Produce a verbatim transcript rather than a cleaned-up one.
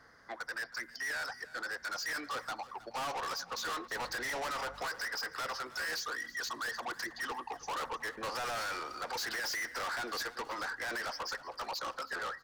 Tenemos que tener tranquilidad, las gestiones se están haciendo, estamos preocupados por la situación, hemos tenido buenas respuestas, hay que ser claros frente a eso, y eso me deja muy tranquilo, muy conforme, porque nos da la, la posibilidad de seguir trabajando, ¿cierto?, con las ganas y la fuerza que lo estamos haciendo hasta el día de hoy.